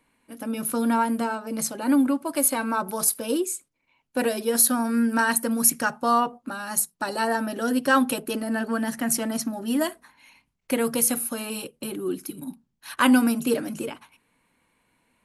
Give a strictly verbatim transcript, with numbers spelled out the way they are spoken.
También fue una banda venezolana, un grupo que se llama Boss Bass, pero ellos son más de música pop, más balada melódica, aunque tienen algunas canciones movidas. Creo que ese fue el último. Ah, no, mentira, mentira.